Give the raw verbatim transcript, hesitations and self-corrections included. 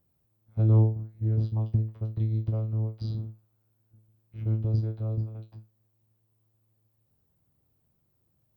Hallo, hier ist Martin von Digital Notes. Schön, dass ihr da seid.